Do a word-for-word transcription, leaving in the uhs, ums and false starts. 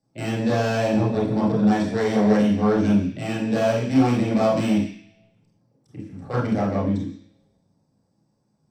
and, uh, and hopefully come up with a nice radio-ready version. And uh, if you know anything about me, if you've heard me talk about music,